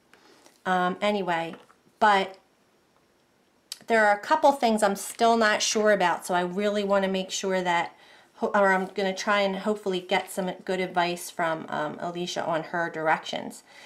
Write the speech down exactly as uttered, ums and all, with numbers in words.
um, anyway, but there are a couple things I'm still not sure about, so I really want to make sure that, or I'm going to try and hopefully get some good advice from um, Alicia on her directions.